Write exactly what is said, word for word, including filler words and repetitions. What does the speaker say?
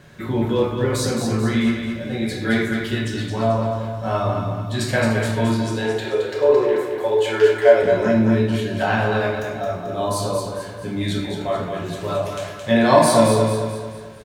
Cool book, real simple to read. I think it's great for kids as well. Um, just kind of exposes them to a totally different culture, kind of the language, the dialect, uh, but also the musical part of it as well. And it also